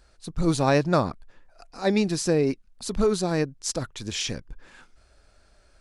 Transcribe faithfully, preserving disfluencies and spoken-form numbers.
Suppose I had not. I mean to say, suppose I had stuck to the ship.